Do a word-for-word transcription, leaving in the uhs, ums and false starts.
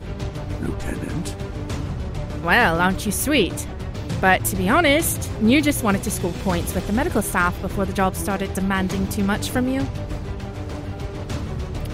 Lieutenant? Well, aren't you sweet? But to be honest, you just wanted to score points with the medical staff before the job started demanding too much from you.